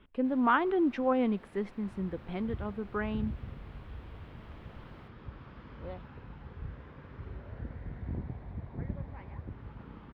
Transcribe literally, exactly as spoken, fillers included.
Can the mind enjoy an existence independent of the brain? Yeah.